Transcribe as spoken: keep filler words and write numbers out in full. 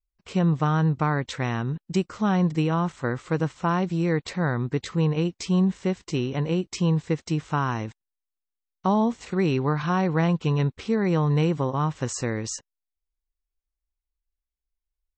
Kim von Bartram, declined the offer for the five-year term between eighteen fifty and eighteen fifty-five. All three were high-ranking imperial naval officers.